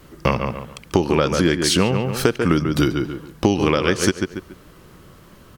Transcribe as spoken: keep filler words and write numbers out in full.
un. Pour la direction, faites le deux. Pour la réception...